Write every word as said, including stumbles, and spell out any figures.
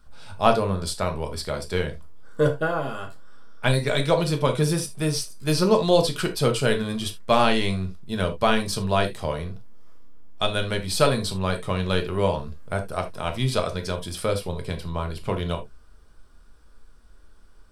I don't understand what this guy's doing. And it, it got me to the point, because there's, there's, there's a lot more to crypto trading than just buying, you know, buying some Litecoin and then maybe selling some Litecoin later on. I, I, I've used that as an example. His first one that came to mind is probably not